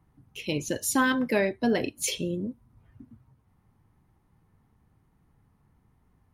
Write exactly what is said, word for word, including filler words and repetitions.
其實三句不離錢